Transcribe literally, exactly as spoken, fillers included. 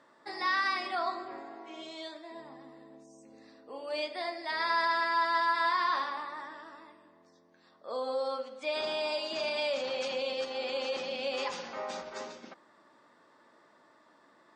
I don't feel us with the light of day.